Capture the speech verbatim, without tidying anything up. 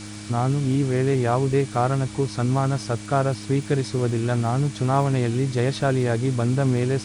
ನಾನು ಈ ವೇಳೆ ಯಾವುದೇ ಕಾರಣಕ್ಕೂ ಸನ್ಮಾನ ಸತ್ಕಾರ ಸ್ವೀಕರಿಸುವುದಿಲ್ಲ. ನಾನು ಚುನಾವಣೆಯಲ್ಲಿ ಜಯಶಾಲಿಯಾಗಿ ಬಂದ ಮೇಲೆ